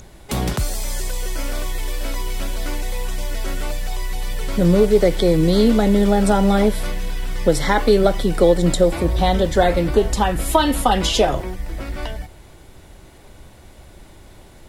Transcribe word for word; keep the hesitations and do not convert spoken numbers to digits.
The movie that gave me my new lens on life was Happy Lucky Golden Tofu Panda Dragon Good Time Fun Fun Show.